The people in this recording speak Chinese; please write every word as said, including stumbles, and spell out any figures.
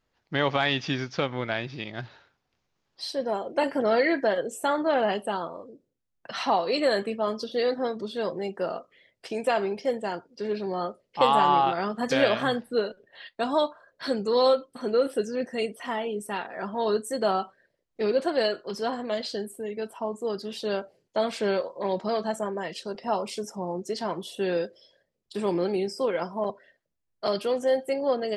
没有翻译器是寸步难行啊。是的，但可能日本相对来讲好一点的地方，就是因为他们不是有那个平假名、片假，就是什么片假名嘛，然啊，后它就是有对，汉字，然后很多很多词就是可以猜一下。然后我就记得有一个特别，我觉得还蛮神奇的一个操作，就是当时嗯我朋友他想买车票，是从机场去，就是我们的民宿，然后呃中间经过那个